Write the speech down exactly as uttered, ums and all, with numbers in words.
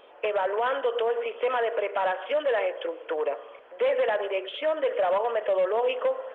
evaluando todo el sistema de preparación de las estructuras, desde la dirección del trabajo metodológico